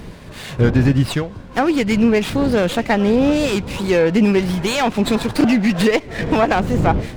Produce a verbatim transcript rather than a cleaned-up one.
Euh, des éditions? Ah oui, il y a des nouvelles choses chaque année et puis euh, des nouvelles idées en fonction surtout du budget. Voilà, c'est ça.